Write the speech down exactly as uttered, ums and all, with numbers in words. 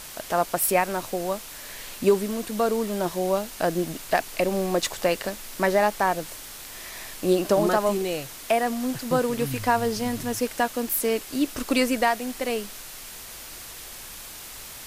estava a passear na rua e ouvi muito barulho na rua, era uma discoteca, mas era à tarde. E então eu tava, era muito barulho, eu ficava, gente, mas o que é que está a acontecer? E por curiosidade entrei.